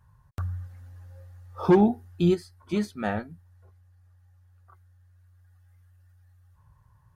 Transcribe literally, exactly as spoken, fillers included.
Who is this man?